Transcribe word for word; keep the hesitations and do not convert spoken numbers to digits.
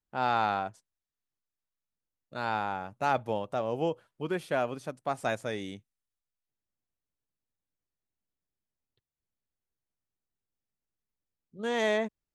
Ah, ah, tá bom, tá bom. Eu vou, vou deixar, vou deixar de passar essa aí. Né?